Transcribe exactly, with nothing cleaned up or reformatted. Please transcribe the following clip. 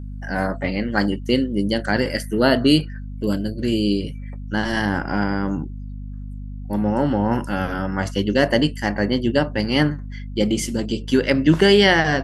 uh, pengen lanjutin jenjang karir S dua di luar negeri. Nah, um, ngomong-ngomong, uh, Mas Jaya juga tadi katanya juga pengen jadi sebagai Q M juga ya.